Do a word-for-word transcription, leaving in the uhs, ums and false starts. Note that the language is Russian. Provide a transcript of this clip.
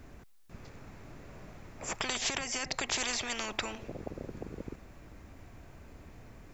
включи розетку через минуту